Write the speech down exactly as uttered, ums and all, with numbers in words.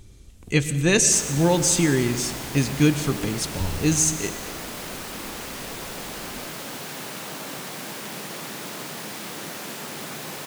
If this World Series is good for baseball, is it...